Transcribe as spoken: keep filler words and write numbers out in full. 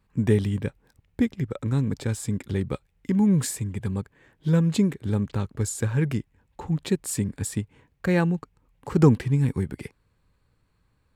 ꯗꯦꯜꯂꯤꯗ ꯄꯤꯛꯂꯤꯕ ꯑꯉꯥꯡꯃꯆꯥꯁꯤꯡ ꯂꯩꯕ ꯏꯃꯨꯡꯁꯤꯡꯒꯤꯗꯃꯛ ꯂꯝꯖꯤꯡ-ꯂꯝꯇꯥꯛꯄ ꯁꯍꯔꯒꯤ ꯈꯣꯡꯆꯠꯁꯤꯡ ꯑꯁꯤ ꯀꯌꯥꯃꯨꯛ ꯈꯨꯗꯣꯡꯊꯤꯅꯤꯡꯉꯥꯏ ꯑꯣꯏꯕꯒꯦ?